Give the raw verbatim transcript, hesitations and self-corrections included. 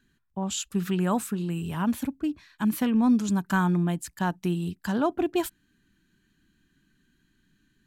ως βιβλιόφιλοι άνθρωποι, αν θέλουμε όντως να κάνουμε έτσι κάτι καλό, πρέπει